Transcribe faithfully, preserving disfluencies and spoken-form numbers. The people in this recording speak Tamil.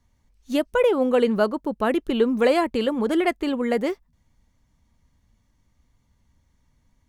எப்படி உங்களின் வகுப்பு படிப்பிலும் விளையாட்டிலும் முதலிடத்தில் உள்ளது?